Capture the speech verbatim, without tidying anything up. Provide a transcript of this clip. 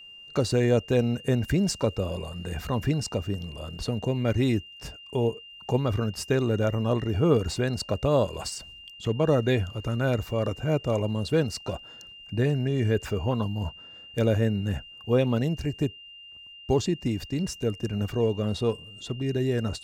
Jag kan säga att en, en finska talande från finska Finland som kommer hit och kommer från ett ställe där han aldrig hör svenska talas. Så bara det att han erfar att här talar man svenska, det är en nyhet för honom och, eller henne. Och är man inte riktigt positivt inställd till den här frågan så, så blir det genast